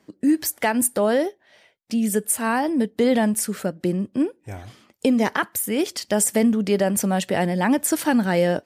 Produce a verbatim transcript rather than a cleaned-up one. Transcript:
übst ganz doll, diese Zahlen mit Bildern zu verbinden. Ja. In der Absicht, dass wenn du dir dann zum Beispiel eine lange Ziffernreihe